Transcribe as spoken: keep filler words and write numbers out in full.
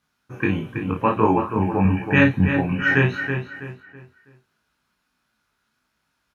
три допотовых, не помню, пять, не помню, шесть.